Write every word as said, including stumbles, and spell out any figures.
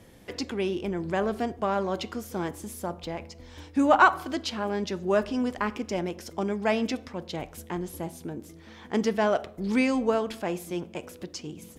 degree in a relevant biological sciences subject who are up for the challenge of working with academics on a range of projects and assessments and develop real-world facing expertise.